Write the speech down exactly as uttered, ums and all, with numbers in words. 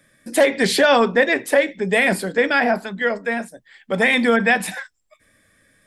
tape the show. They didn't tape the dancers. They might have some girls dancing, but they ain't doing that.